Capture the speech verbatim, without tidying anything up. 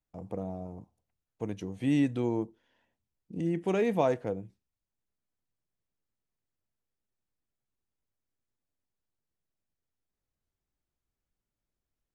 para fone de ouvido e por aí vai, cara.